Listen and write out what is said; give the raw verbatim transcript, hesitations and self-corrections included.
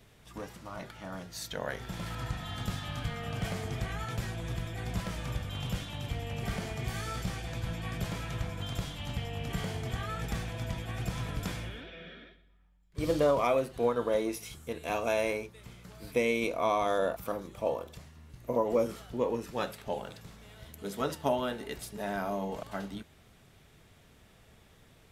with my parents' story. Even though I was born and raised in L A, they are from Poland, or was what was once Poland. It was once Poland, it's now part of the